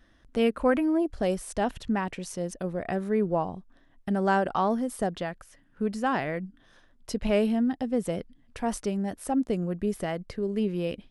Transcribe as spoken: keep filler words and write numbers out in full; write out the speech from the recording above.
They accordingly placed stuffed mattresses over every wall, and allowed all his subjects, who desired, to pay him a visit, trusting that something would be said to alleviate